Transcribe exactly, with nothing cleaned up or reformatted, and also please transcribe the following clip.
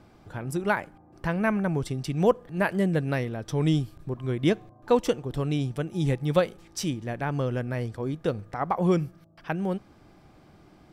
Hắn giữ lại. Tháng năm năm một nghìn chín trăm chín mươi mốt, nạn nhân lần này là Tony, một người điếc. Câu chuyện của Tony vẫn y hệt như vậy, chỉ là Dahmer lần này có ý tưởng táo bạo hơn. Hắn muốn